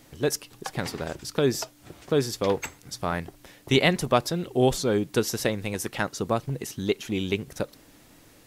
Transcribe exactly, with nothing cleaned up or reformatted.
Let's let's cancel that. Let's close close this vault. That's fine. The enter button also does the same thing as the cancel button. It's literally linked up